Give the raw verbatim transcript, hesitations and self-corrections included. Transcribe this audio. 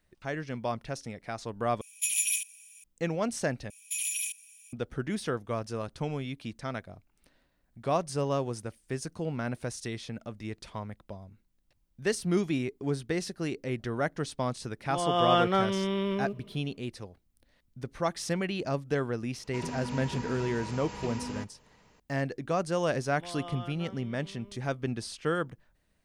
hydrogen bomb testing at Castle Bravo. In one sentence, the producer of Godzilla, Tomoyuki Tanaka, Godzilla was the physical manifestation of the atomic bomb. This movie was basically a direct response to the Castle Bravo test at Bikini Atoll. The proximity of their release dates, as mentioned earlier, is no coincidence, and Godzilla is actually conveniently mentioned to have been disturbed